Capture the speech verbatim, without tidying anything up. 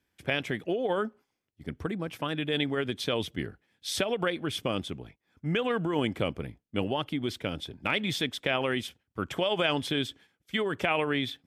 Patrick, or you can pretty much find it anywhere that sells beer. Celebrate responsibly. Miller Brewing Company, Milwaukee, Wisconsin. ninety-six calories per twelve ounces. Fewer calories,